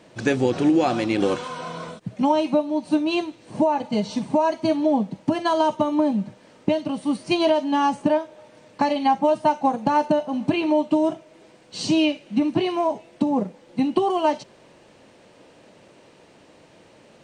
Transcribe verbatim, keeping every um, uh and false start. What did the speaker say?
de votul oamenilor. Noi vă mulțumim foarte și foarte mult, până la pământ, pentru susținerea noastră care ne-a fost acordată în primul tur și din primul tur, din turul acesta.